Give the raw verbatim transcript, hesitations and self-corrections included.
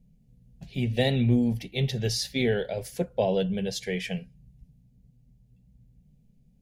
He then moved into the sphere of football administration.